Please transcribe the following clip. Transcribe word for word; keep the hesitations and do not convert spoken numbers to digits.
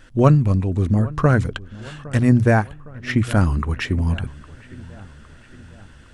One bundle was marked private, and in that she found what she wanted.